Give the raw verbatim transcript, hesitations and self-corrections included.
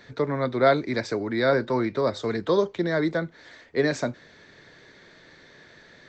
entorno natural y la seguridad de todos y todas, sobre todo quienes habitan en el Santiago